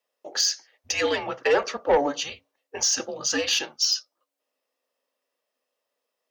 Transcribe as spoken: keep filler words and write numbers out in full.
books dealing with anthropology and civilizations.